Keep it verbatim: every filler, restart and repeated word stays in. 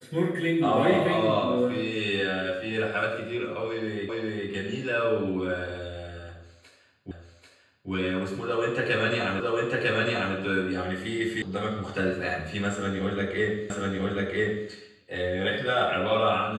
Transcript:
سنوركلينج اه ودايفنج اه و... في في رحلات كتير قوي قوي جميله و و- واسمه ده، وانت كمان يعني ده وانت كمان يعني بت- يعني في في قدامك مختلفه، يعني في مثلا يقول لك ايه مثلا يقول لك ايه آه، رحله عباره عن